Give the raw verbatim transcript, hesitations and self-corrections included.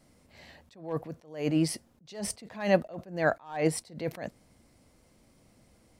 to work with the ladies, just to kind of open their eyes to different